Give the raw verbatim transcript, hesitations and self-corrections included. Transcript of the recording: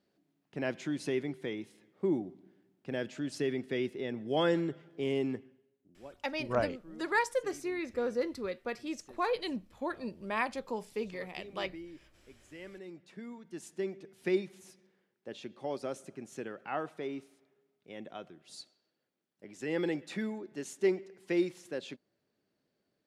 can have true saving faith? Who can have true saving faith in one in what? I mean, right. the, the rest of the series goes into it, but he's quite an important magical figurehead. Like examining two distinct faiths that should cause us to consider our faith and others. Examining two distinct faiths that should